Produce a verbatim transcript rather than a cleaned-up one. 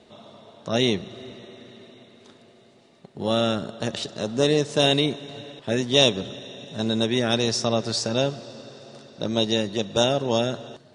طيب. والدليل الثاني حديث جابر أن النبي عليه الصلاة والسلام لما جاء جبار